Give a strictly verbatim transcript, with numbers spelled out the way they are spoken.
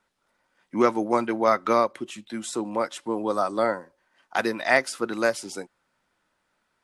You ever wonder why God put you through so much? When will I learn? I didn't ask for the lessons and